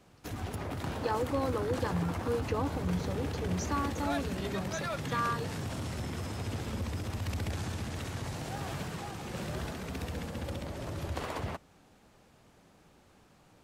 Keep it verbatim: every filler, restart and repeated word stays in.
有個老人去咗洪水橋沙洲里路食齋